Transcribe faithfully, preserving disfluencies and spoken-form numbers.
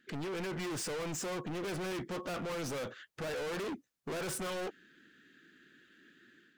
Can you interview so-and-so? Can you guys maybe put that more as a priority? Let us know